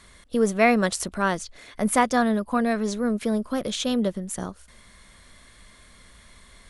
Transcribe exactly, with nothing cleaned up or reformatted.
He was very much surprised, and sat down in a corner of his room feeling quite ashamed of himself.